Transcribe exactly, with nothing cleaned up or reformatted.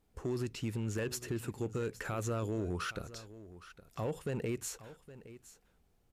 positiven Selbsthilfegruppe Casa Rojo statt. Auch wenn AIDS